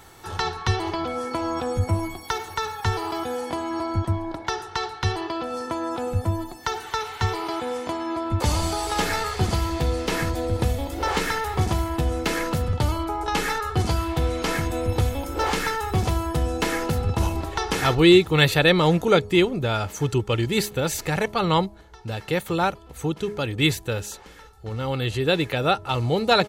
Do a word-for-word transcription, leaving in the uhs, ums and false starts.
Avui coneixerem a un col·lectiu de fotoperiodistes que rep el nom de Kevlar Fotoperiodistes, una O N G dedicada al món de la